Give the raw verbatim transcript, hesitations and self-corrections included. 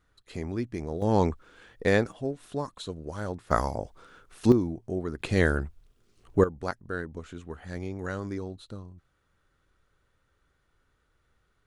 came leaping along, and whole flocks of wildfowl flew over the cairn, where blackberry bushes were hanging round the old stone.